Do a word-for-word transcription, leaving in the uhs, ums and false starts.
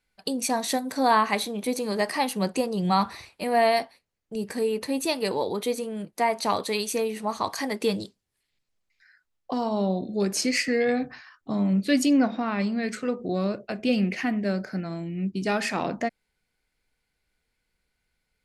印象深刻啊？还是你最近有在看什么电影吗？因为你可以推荐给我，我最近在找着一些有什么好看的电影。哦，我其实，嗯，最近的话，因为出了国，呃，电影看的可能比较少，但